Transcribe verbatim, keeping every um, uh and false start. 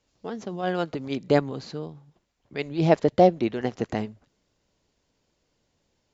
Once a while want to meet them also. When we have the time, they don't have the time.